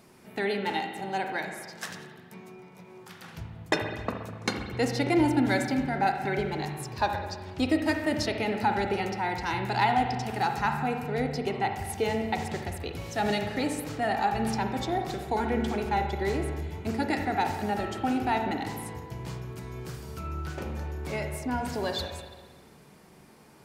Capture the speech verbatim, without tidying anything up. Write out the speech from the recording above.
thirty minutes and let it roast. This chicken has been roasting for about thirty minutes, covered. You could cook the chicken covered the entire time, but I like to take it off halfway through to get that skin extra crispy. So I'm going to increase the oven's temperature to four hundred twenty-five degrees and cook it for about another twenty-five minutes. It smells delicious.